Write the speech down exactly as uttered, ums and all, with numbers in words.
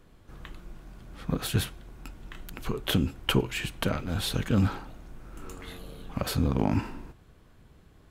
So let's just put some torches down in a second. That's another one.